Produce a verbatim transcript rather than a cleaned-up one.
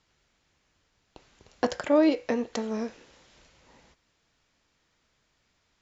открой нтв